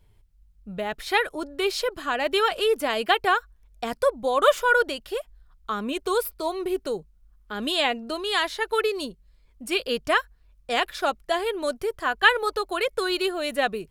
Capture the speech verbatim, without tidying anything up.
ব্যবসার উদ্দেশ্যে ভাড়া দেওয়া এই জায়গাটা এত বড়সড় দেখে আমি তো স্তম্ভিত! আমি একদমই আশা করিনি যে এটা এক সপ্তাহের মধ্যে থাকার মতো করে তৈরি হয়ে যাবে!